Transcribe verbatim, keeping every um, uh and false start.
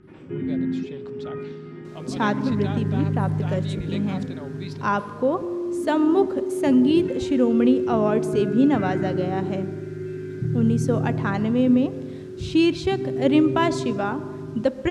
छात्रवृत्ति भी प्राप्त कर चुके हैं। आपको सम्मुख संगीत शिरोमणि अवार्ड से भी नवाजा गया है। उन्नीस सौ अट्ठानवे में शीर्षक रिम्पा शिवा द